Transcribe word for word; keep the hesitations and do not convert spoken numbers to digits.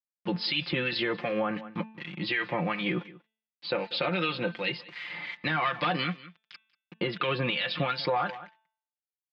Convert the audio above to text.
C two, zero point one, zero point one U. So solder those into place. Now our button is goes in the S one slot.